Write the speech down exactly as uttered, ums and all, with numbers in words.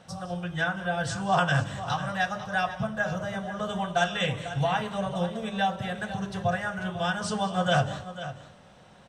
മുമ്പിൽ ഞാനൊരു അശുവാണ്, അവരുടെ അകത്തൊരു അപ്പന്റെ ഹൃദയം ഉള്ളത് കൊണ്ടല്ലേ വായി തുറന്ന് ഒന്നുമില്ലാത്ത എന്നെ കുറിച്ച് പറയാനൊരു മനസ്സ് വന്നത്.